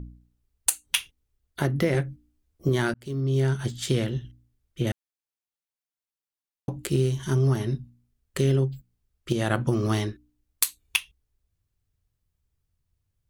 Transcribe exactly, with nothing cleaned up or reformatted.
adek nyaki mia achiel piero ki ang'wen kelo piero abong'wen.